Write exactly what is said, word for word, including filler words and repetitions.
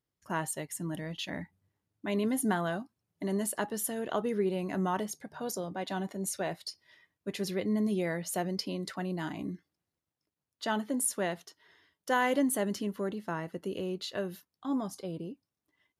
classics, and literature. My name is Mello, and in this episode I'll be reading A Modest Proposal by Jonathan Swift, which was written in the year seventeen twenty-nine. Jonathan Swift died in seventeen forty-five at the age of almost eighty.